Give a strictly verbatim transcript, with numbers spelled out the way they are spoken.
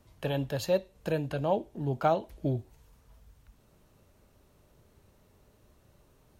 trenta-set trenta-nou local u.